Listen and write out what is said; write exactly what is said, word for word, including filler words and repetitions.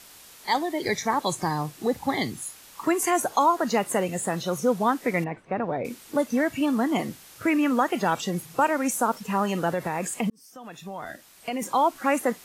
Elevate your travel style with Quince. Quince has all the jet-setting essentials you'll want for your next getaway, like European linen, premium luggage options, buttery soft Italian leather bags, and so much more. And is all priced at